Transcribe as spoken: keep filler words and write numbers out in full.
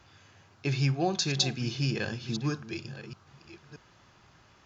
If he wanted to be here, he would be.